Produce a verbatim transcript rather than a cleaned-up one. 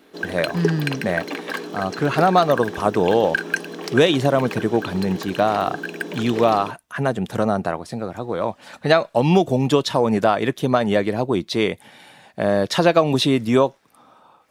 해요. 음. 네. 아 그 하나만으로도 봐도 왜 이 사람을 데리고 갔는지가 이유가 하나 좀 드러난다라고 생각을 하고요. 그냥 업무 공조 차원이다 이렇게만 이야기를 하고 있지 에, 찾아간 곳이 뉴욕